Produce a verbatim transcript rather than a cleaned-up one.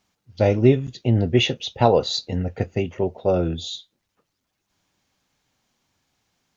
They lived in the bishop's palace in the Cathedral Close.